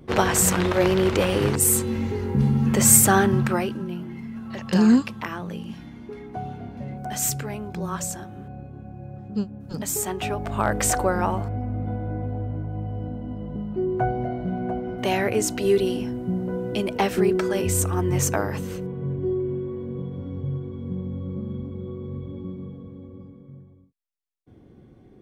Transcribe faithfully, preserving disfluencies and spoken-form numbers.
bus on rainy days, the sun brightening a dark alley, a spring blossom, a Central Park squirrel. There is beauty in every place on this earth.